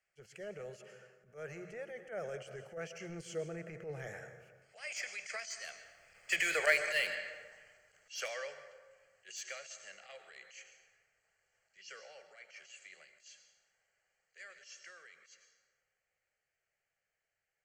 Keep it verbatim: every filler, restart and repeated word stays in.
of scandals, but he did acknowledge the questions so many people have. Why should we trust them to do the right thing? Sorrow, disgust, and outrage. These are all righteous feelings. They are the stirrings